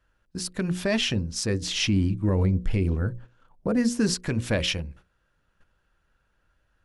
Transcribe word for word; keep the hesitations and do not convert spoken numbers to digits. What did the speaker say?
"This confession," said she, growing paler. "What is this confession?"